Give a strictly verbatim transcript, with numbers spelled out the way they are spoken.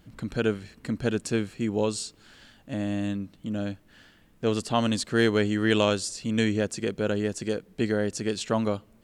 competitive competitive he was. And, you know, there was a time in his career where he realised he knew he had to get better, he had to get bigger, he had to get stronger.